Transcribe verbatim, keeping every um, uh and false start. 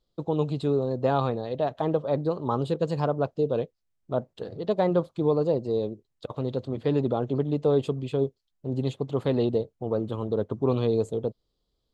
কোনো কিছু দেওয়া হয় না, এটা কাইন্ড অফ একজন মানুষের কাছে খারাপ লাগতেই পারে। বাট এটা কাইন্ড অফ কি বলা যায় যে যখন এটা তুমি ফেলে দিবে, আলটিমেটলি তো এইসব বিষয় জিনিসপত্র ফেলেই দেয়। মোবাইল যখন ধর একটা পুরনো হয়ে গেছে, ওটা